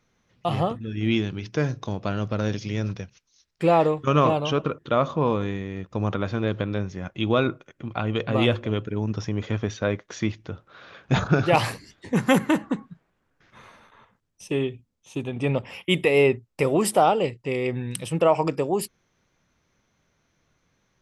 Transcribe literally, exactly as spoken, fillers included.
y después Ajá, lo dividen, ¿viste? Como para no perder el cliente. claro, No, no, yo claro. tra- trabajo eh, como en relación de dependencia. Igual hay, ve- hay días Vale, que me pregunto si mi jefe sabe que existo. ya. Sí, sí, te entiendo. ¿Y te, te gusta, Ale? ¿Te, es un trabajo que te gusta?